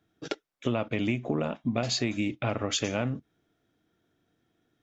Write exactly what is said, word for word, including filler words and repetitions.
La pel·lícula va seguir arrossegant